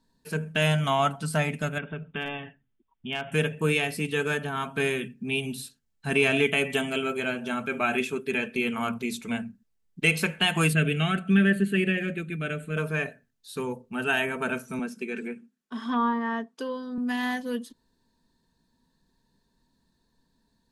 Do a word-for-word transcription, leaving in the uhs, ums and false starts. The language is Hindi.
सकता है, नॉर्थ साइड का कर सकता है, या फिर कोई ऐसी जगह जहाँ पे मीन्स हरियाली टाइप जंगल वगैरह जहाँ पे बारिश होती रहती है नॉर्थ ईस्ट में। देख सकते हैं कोई सा भी, नॉर्थ में वैसे सही रहेगा क्योंकि बर्फ बर्फ है। सो मजा आएगा बर्फ में मस्ती करके। हाँ यार, तो मैं सोच